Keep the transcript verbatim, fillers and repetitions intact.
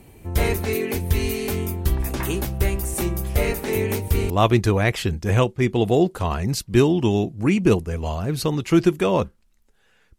everything. I give thanks in everything. Love into action to help people of all kinds build or rebuild their lives on the truth of God.